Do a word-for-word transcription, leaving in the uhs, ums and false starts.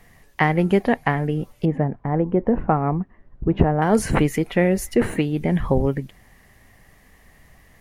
Alligator Alley is an alligator farm which allows visitors to feed and hold.